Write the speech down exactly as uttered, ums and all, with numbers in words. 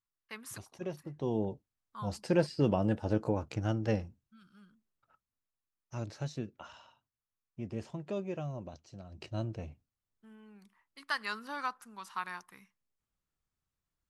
재밌을 것 같아. 스트레스도, 어, 어, 스트레스 많이 받을 것 같긴 한데, 응, 응. 아, 근데 사실, 아, 이게 내 성격이랑은 맞지는 않긴 한데, 음, 일단 연설 같은 거 잘해야 돼.